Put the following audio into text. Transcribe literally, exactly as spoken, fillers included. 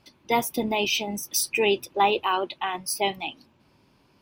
destinations, street layout and zoning.